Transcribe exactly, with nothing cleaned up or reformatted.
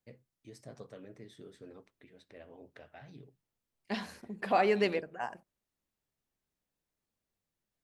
Eh, Yo estaba totalmente desilusionado porque yo esperaba un caballo. Un caballo de Y verdad.